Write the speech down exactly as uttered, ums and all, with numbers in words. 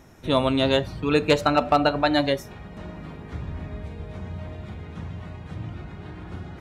Si momennya guys, sulit guys tangkapan tangkapannya guys.